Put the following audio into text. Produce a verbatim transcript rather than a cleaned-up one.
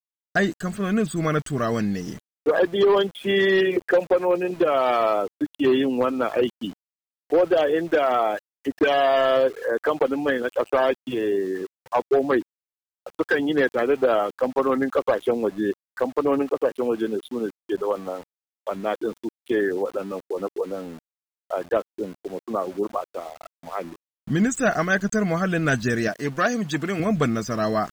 ai kamfanonin su ma na turawan ne. To ai yawanci kamfanonin da suke yin wannan aiki ko da inda ita kamfanin mai na ƙasa ke hako mai sukan yi ne tare da kamfanonin kasashen waje kamfanonin kasashen waje ne su ne suke da wannan wannan din su suke waɗannan kone-konen gas din kuma suna gurɓata muhalli. Minista a ma'aikatar muhallin Najeriya Ibrahim Jibrin Wamban Nasarawa